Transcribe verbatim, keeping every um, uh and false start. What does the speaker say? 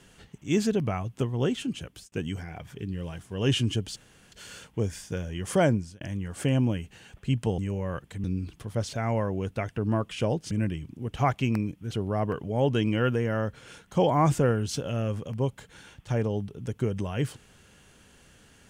Is it about the relationships that you have in your life, relationships with uh, your friends and your family, people, your Professor Tower with Doctor Mark Schultz community? We're talking this is Robert Waldinger. They are co-authors of a book titled The Good Life.